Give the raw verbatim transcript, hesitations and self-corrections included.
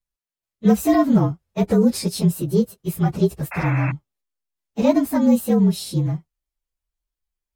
Но все равно это лучше, чем сидеть и смотреть по сторонам. Рядом со мной сел мужчина.